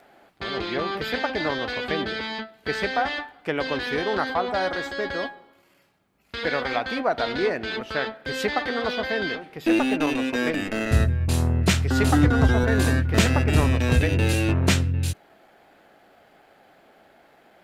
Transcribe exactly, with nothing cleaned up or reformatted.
Bueno, yo que sepa que no nos ofende, que sepa que lo considero una falta de respeto, pero relativa también. O sea, que sepa que no nos ofende, que sepa que no nos ofende, que sepa que no nos ofende, que sepa que no nos ofende.